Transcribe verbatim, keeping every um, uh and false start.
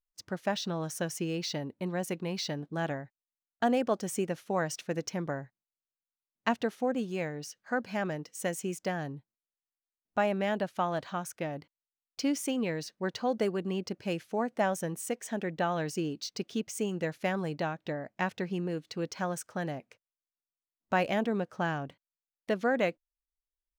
Professional Association in resignation letter. Unable to see the forest for the timber. After forty years, Herb Hammond says he's done. By Amanda Follett Hosgood. Two seniors were told they would need to pay four thousand six hundred dollars each to keep seeing their family doctor after he moved to a Telus clinic. By Andrew McLeod. The verdict.